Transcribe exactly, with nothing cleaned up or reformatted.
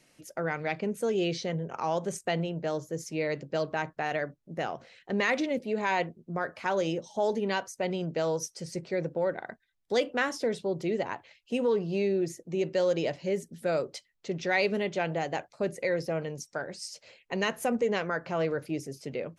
around reconciliation and all the spending bills this year, the Build Back Better bill. Imagine if you had Mark Kelly holding up spending bills to secure the border. Blake Masters will do that. He will use the ability of his vote to drive an agenda that puts Arizonans first. And that's something that Mark Kelly refuses to do.